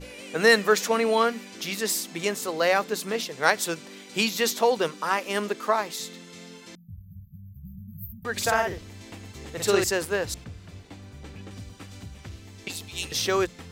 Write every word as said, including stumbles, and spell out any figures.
And then verse twenty-one, Jesus begins to lay out this mission, right? So he's just told them, I am the Christ. We're excited until he says this. He's beginning to show his